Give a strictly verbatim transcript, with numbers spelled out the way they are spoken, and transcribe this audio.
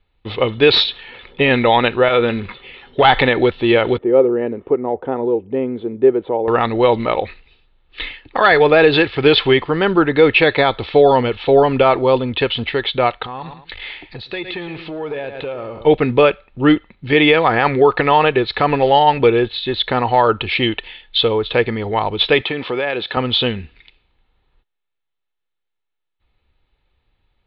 of, of this end on it rather than whacking it with the uh, with the other end and putting all kind of little dings and divots all around the weld metal. All right, well, that is it for this week. Remember to go check out the forum at forum dot welding tips and tricks dot com. And stay tuned for that uh, open butt root video. I am working on it. It's coming along, but it's, it's kind of hard to shoot, so it's taking me a while. But stay tuned for that. It's coming soon.